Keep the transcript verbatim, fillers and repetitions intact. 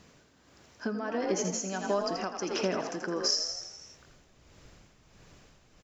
Her mother is in Singapore to help take care of the girls.